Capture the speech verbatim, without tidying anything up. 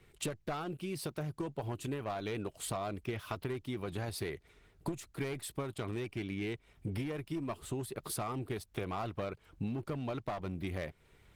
چٹان کی سطح کو پہنچنے والے نقصان کے خطرے کی وجہ سے کچھ کریگز پر چڑھنے کے لیے گیئر کی مخصوص اقسام کے استعمال پر مکمل پابندی ہے۔